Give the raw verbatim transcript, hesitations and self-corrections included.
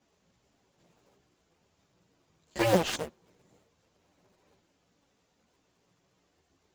Конечно.